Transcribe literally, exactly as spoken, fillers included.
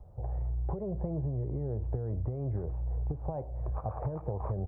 Putting things in your ear is very dangerous. Just like a pencil can